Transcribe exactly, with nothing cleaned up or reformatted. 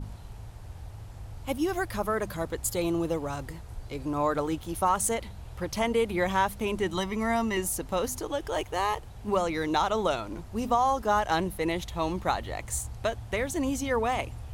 Have you ever covered a carpet stain with a rug? Ignored a leaky faucet? Pretended your half-painted living room is supposed to look like that? Well, you're not alone. We've all got unfinished home projects, but there's an easier way.